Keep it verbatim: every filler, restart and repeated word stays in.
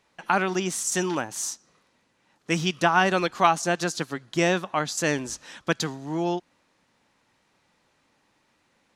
utterly sinless, that he died on the cross not just to forgive our sins, but to rule